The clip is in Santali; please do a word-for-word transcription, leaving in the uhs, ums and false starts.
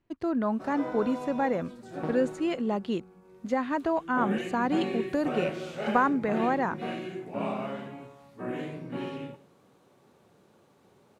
ᱦᱚᱭᱛᱚ ᱱᱚᱝᱠᱟᱱ ᱯᱚᱨᱤᱥᱮᱵᱟ ᱨᱮᱢ ᱨᱟᱹᱥᱤᱭᱟᱹᱜ ᱞᱟᱹᱜᱤᱫ ᱡᱟᱦᱟᱸ ᱫᱚ ᱟᱢ ᱥᱟᱹᱨᱤ ᱩᱛᱟᱹᱨ ᱜᱮ ᱵᱟᱢ ᱵᱮᱣᱦᱟᱨᱟ,